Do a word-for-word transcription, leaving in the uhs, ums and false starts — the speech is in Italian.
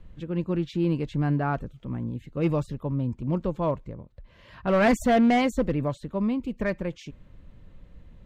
con i cuoricini che ci mandate, tutto magnifico, e i vostri commenti molto forti a volte. Allora, S M S per i vostri commenti tre tre cinque